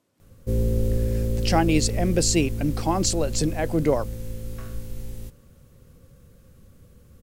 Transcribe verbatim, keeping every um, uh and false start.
The Chinese embassy and consulates in Ecuador